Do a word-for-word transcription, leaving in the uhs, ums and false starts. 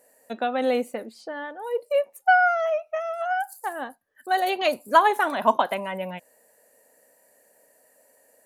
แล้วก็เป็น รีเซปชัน โอ๊ย ดีใจอะ ไม่ แล้วยังไง เล่าให้ฟังหน่อย เขาขอแต่งงานยังไง?